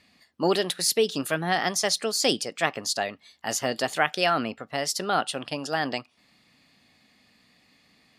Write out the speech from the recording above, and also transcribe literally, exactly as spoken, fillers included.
Mordaunt was speaking from her ancestral seat at Dragonstone, as her Dothraki army prepares to march on King's Landing.